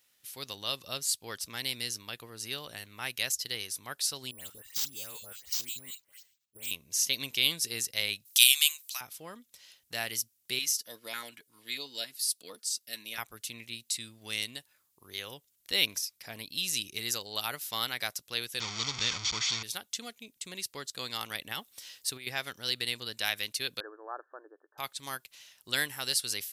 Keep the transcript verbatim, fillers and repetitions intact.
For the Love of Sports. My name is Michael Rosiel, and my guest today is Mark Salino, the C E O of Statement Games. Statement Games is a gaming platform that is based around real-life sports and the opportunity to win real things. Kind of easy. It is a lot of fun. I got to play with it a little bit. Unfortunately, there's not too much, too many sports going on right now, so we haven't really been able to dive into it, but it was a lot of fun to get to talk to Mark, learn how this was a